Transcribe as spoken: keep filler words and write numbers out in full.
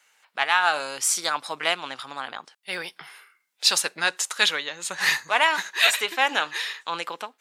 bah là, euh, s'il y a un problème, on est vraiment dans la merde. Eh oui. Sur cette note très joyeuse. Voilà, Stéphane, on est content ?